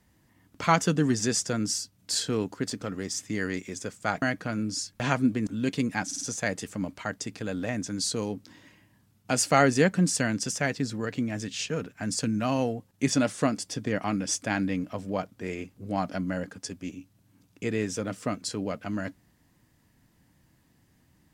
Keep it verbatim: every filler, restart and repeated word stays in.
Part of the resistance to critical race theory is the fact Americans haven't been looking at society from a particular lens. And so as far as they're concerned, society is working as it should. And so now it's an affront to their understanding of what they want America to be. It is an affront to what America